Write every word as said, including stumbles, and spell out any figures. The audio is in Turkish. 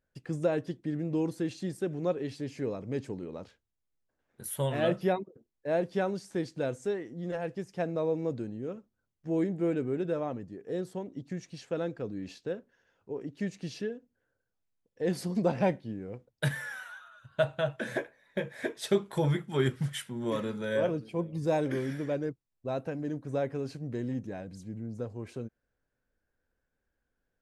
Bir kızla erkek birbirini doğru seçtiyse bunlar eşleşiyorlar, meç oluyorlar. Eğer ki Sonra yan, eğer ki yanlış seçtilerse yine herkes kendi alanına dönüyor. Bu oyun böyle böyle devam ediyor. En son iki üç kişi falan kalıyor işte. O iki üç kişi en son dayak yiyor. çok komik boyunmuş bu bu arada Bu ya. arada çok güzel bir oyundu. Ben hep zaten benim kız arkadaşım belliydi yani biz birbirimizden hoşlanıyoruz.